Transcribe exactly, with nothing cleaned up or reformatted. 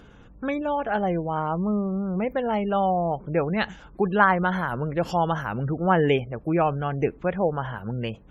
ไม่รอดอะไรวะมึงไม่เป็นไรหรอกเดี๋ยวเนี่ยกูไลน์มาหามึงจะคอมาหามึงทุกวันเลยเดี๋ยวกูยอมนอนดึกเพื่อโทรมาหามึงเลย